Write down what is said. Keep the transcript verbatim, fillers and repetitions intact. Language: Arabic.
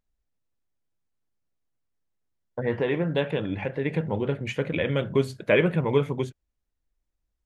هي تقريبا ده كان الحته دي كانت موجوده في، مش فاكر، لا اما الجزء تقريبا كانت موجوده في الجزء